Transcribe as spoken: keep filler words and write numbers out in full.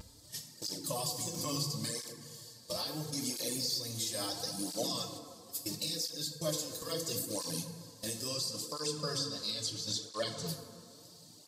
because it costs me the most to make. But I will give you any slingshot that you want if you can answer this question correctly for me. And it goes to the first person that answers this correctly.